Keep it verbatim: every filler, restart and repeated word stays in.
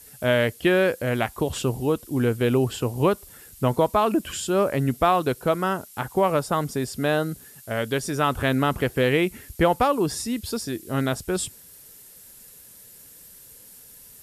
euh, que euh, la course sur route ou le vélo sur route. Donc, on parle de tout ça. Elle nous parle de comment, à quoi ressemblent ses semaines, euh, de ses entraînements préférés. Puis on parle aussi, puis ça, c'est un aspect